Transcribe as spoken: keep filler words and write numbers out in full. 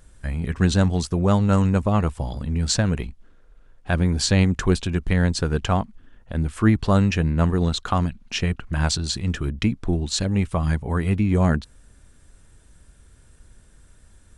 It resembles the well-known Nevada Fall in Yosemite, having the same twisted appearance at the top and the free plunge and numberless comet-shaped masses into a deep pool seventy-five or eighty yards